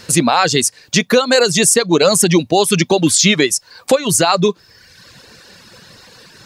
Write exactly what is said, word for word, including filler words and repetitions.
As imagens de câmeras de segurança de um posto de combustíveis foi usado